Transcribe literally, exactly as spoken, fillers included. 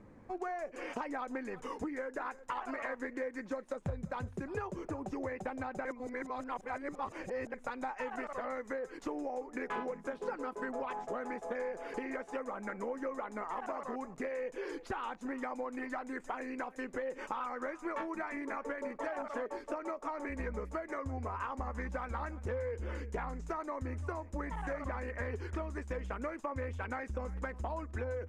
I had me live, we hear that at me every day. The judge a sentence him. No, don't you wait another moment, run up your limber. Index under every survey. Throughout the court session, if you watch where me say, yes, you run, know you run, have a good day. Charge me your money and the fine of the pay. Arrest me order in a penitentiary. So no call me name, no spend no rumor, I'm a vigilante. Gangsta no mix up with C I A. Close the station, no information, I suspect foul play.